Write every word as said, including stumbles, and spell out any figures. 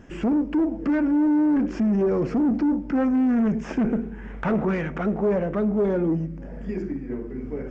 Sunt tuperiți eu, sunt tuperiți. Pancuera, pancuera, pancuera lui. Chi è scritto?